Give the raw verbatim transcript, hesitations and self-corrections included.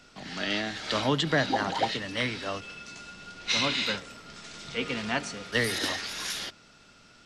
Oh, man. Don't hold your breath now. Take it, and there you go. Don't hold your breath. Take it, and that's it. There you go.